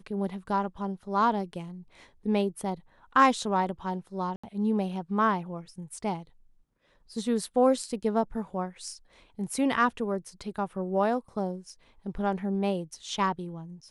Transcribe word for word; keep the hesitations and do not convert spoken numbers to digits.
and would have got upon Falada again, the maid said, "I shall ride upon Falada, and you may have my horse instead." So she was forced to give up her horse, and soon afterwards to take off her royal clothes and put on her maid's shabby ones.